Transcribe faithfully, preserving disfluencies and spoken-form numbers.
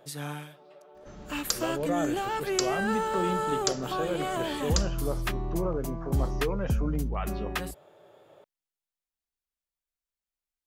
Lavorare su questo ambito implica una seria riflessione sulla struttura dell'informazione e sul linguaggio.